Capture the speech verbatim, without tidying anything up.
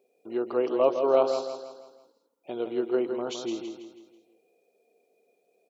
of your great love for us and of your great mercy.